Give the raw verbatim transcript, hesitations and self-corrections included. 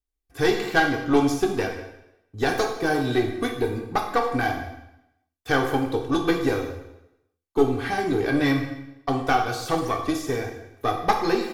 Thấy Kha Nhật Luân xinh đẹp, Giả Tóc Gai liền quyết định bắt cóc nàng. Theo phong tục lúc bấy giờ, cùng hai người anh em, ông ta đã xông vào chiếc xe và bắt lấy